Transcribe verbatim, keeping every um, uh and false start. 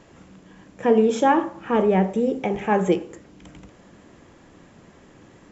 Qalisha Haryati and Haziq